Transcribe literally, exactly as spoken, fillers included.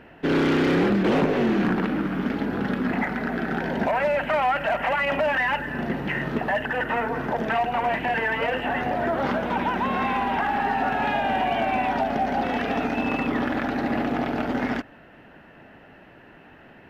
Oh, you saw it, a flying burnout. That's good for building the west areas.